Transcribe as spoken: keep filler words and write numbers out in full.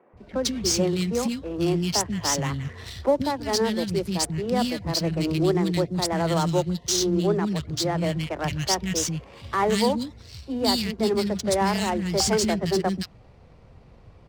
Mucho silencio en esta sala. Pocas ganas de fiesta aquí, a pesar de que ninguna encuesta le ha dado a Vox ninguna posibilidad de que rascase algo. Y aquí tenemos que esperar al sesenta, setenta por ciento.